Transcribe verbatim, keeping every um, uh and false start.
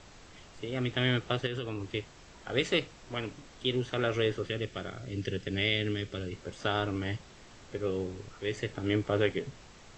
Sí, a mí también me pasa eso, como que a veces, bueno, quiero usar las redes sociales para entretenerme, para dispersarme, pero a veces también pasa que